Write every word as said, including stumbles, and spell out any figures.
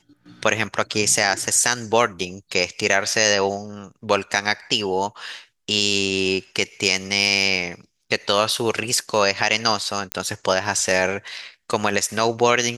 Por ejemplo, aquí se hace sandboarding, que es tirarse de un volcán activo y que tiene, que todo su risco es arenoso, entonces puedes hacer como el snowboarding,